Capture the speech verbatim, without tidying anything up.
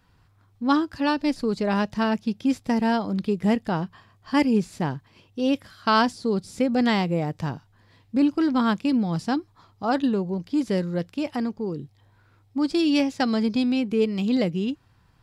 वहाँ खड़ा मैं सोच रहा था कि किस तरह उनके घर का हर हिस्सा एक ख़ास सोच से बनाया गया था, बिल्कुल वहाँ के मौसम और लोगों की ज़रूरत के अनुकूल। मुझे यह समझने में देर नहीं लगी